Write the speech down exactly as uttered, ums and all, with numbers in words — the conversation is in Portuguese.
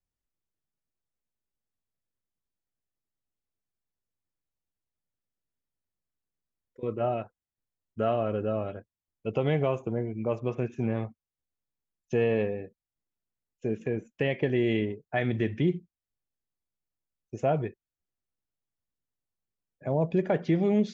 Pô, da, da hora, da hora. Eu também gosto, também gosto bastante de cinema. Você você- você tem aquele IMDb, você sabe? É um aplicativo e um,